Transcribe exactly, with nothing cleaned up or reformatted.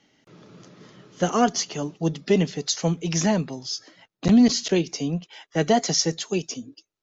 The article would benefit from examples demonstrating the dataset weighting.